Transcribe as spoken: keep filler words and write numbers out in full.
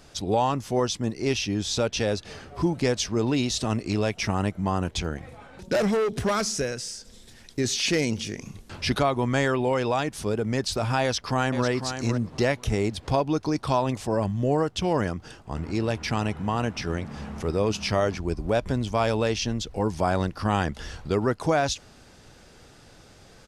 law enforcement issues such as who gets released on electronic monitoring. That whole process is changing. Chicago Mayor Lori Lightfoot, amidst the highest crime highest rates crime in ra decades, publicly calling for a moratorium on electronic monitoring for those charged with weapons violations or violent crime. The request